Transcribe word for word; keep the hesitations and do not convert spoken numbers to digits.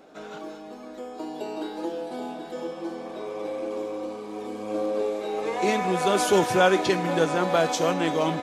این روزا سفره رو که میندازن بچه ها نگاه